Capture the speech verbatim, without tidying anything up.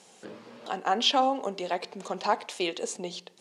An Anschauung und direktem Kontakt fehlt es nicht.